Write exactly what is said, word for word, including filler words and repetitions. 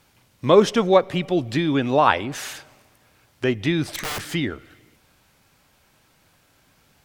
Most of what people do in life, they do through fear.